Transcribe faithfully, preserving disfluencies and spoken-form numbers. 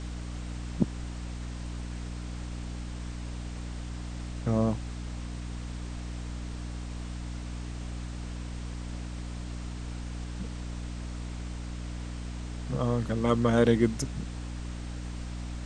اه. اه كان لاعب مهاري جدا.